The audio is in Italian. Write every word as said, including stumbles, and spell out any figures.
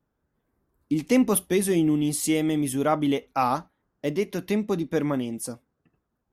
Il tempo speso in un insieme misurabile "A" è detto tempo di permanenza.